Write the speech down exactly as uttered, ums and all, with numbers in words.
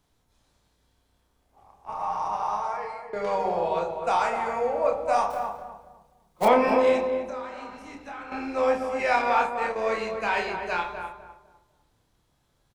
哎呦だよだ、こんにちは一段の幸せをいたいた。